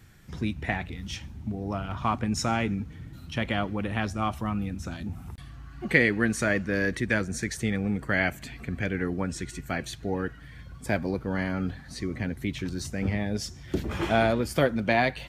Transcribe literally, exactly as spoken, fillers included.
complete package. We'll uh, hop inside and check out what it has to offer on the inside. Okay, we're inside the two thousand sixteen Alumacraft Competitor one sixty-five Sport. Let's have a look around, see what kind of features this thing has. Uh, let's start in the back.